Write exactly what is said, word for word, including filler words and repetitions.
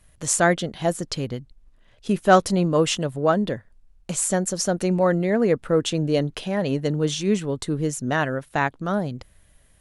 The sergeant hesitated. He felt an emotion of wonder, a sense of something more nearly approaching the uncanny than was usual to his matter-of-fact mind.